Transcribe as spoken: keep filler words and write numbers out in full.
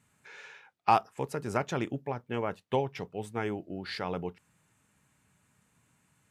A v podstate začali uplatňovať to, čo poznajú už, alebo